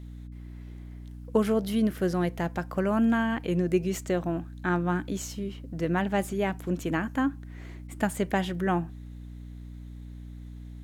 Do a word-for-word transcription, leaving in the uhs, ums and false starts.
Aujourd'hui, nous faisons étape à Colonna et nous dégusterons un vin issu de Malvasia Puntinata. C'est un cépage blanc